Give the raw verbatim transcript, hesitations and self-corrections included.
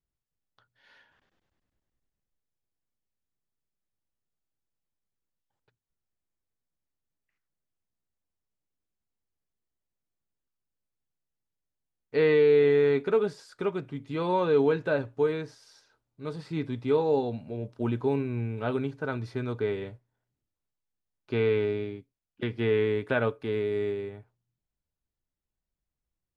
Eh, creo que, es- creo que tuiteó de vuelta después, no sé si tuiteó o, o publicó un, algo en Instagram diciendo que, que, que, que, claro, que,